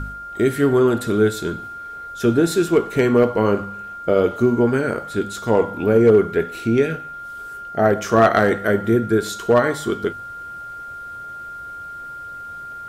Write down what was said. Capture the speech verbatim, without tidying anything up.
if you're willing to listen. So this is what came up on uh, Google Maps. It's called Laodicea. I try. I, I did this twice with the